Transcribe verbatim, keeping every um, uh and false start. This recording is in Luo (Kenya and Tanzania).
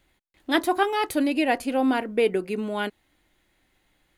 Ng'ato ka ng'ato nigi ratiro mar bedo gi mwandu.